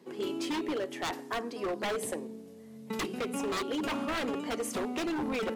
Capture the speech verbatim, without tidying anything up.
P tubular trap under your basin. It fits neatly behind the pedestal, getting rid of